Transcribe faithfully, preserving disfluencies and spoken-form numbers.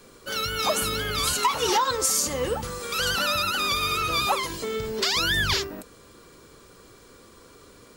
Oh, steady on, Sue. Oh.